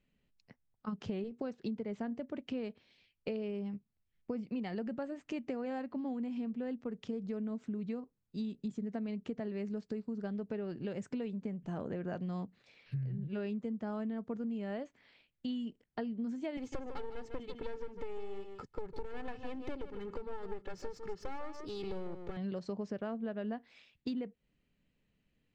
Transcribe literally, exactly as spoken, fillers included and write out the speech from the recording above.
Ok, pues interesante porque, eh, pues mira, lo que pasa es que te voy a dar como un ejemplo del por qué yo no fluyo y, y siento también que tal vez lo estoy juzgando, pero lo, es que lo he intentado, de verdad, no, eh, Mm. lo he intentado en oportunidades y al- no sé si has visto algunas películas donde c- torturan a la gente, lo ponen como de brazos cruzados y lo ponen los ojos cerrados, bla, bla, bla, y le